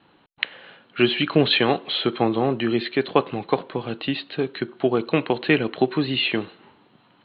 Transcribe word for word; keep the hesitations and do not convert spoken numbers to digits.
Je suis conscient, cependant, du risque étroitement corporatiste que pourrait comporter la proposition.